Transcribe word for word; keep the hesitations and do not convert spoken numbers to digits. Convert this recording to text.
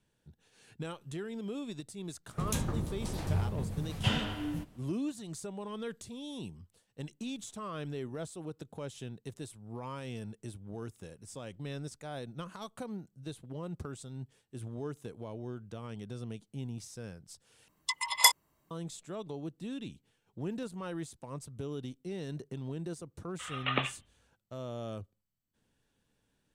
Now, during the movie, the team is constantly facing battles, and they keep losing someone on their team. And each time they wrestle with the question if this Ryan is worth it. It's like, man, this guy, now how come this one person is worth it while we're dying? It doesn't make any sense. Struggle with duty. When does my responsibility end, and when does a person's uh